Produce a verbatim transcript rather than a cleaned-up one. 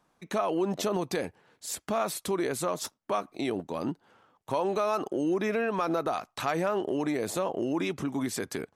온천 호텔 스파 스토리에서 숙박 이용권, 건강한 오리를 만나다 다향 오리에서 오리 불고기 세트,